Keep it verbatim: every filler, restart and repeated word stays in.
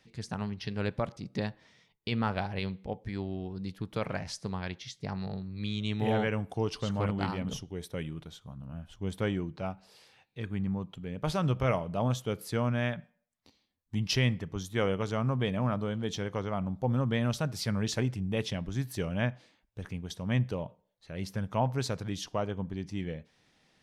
che stanno vincendo le partite, e magari un po' più di tutto il resto magari ci stiamo un minimo, e avere un coach come Monty Williams su questo aiuta, secondo me, su questo aiuta, e quindi molto bene. Passando però da una situazione vincente, positiva, le cose vanno bene, a una dove invece le cose vanno un po' meno bene, nonostante siano risaliti in decima posizione, perché in questo momento se la Eastern Conference ha tredici squadre competitive